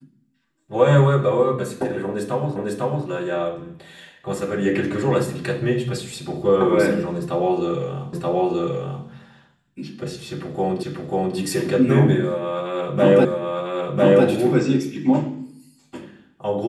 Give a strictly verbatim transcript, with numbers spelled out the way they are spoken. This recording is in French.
Ouais, ouais, bah ouais, bah c'était la journée Star Wars, la journée Star Wars, là, il y a, hum, comment ça s'appelle, il y a quelques jours, là, c'était le quatre mai, je sais pas si tu sais pourquoi euh, c'est la Ouais. journée Star Wars, euh, Star Wars, euh, je sais pas si tu sais pourquoi on, tu sais pourquoi on dit que c'est le quatre mai, mais Non, euh, bah, non, pas, euh, bah, non, pas en du tout. gros, Vas-y, explique-moi. en gros,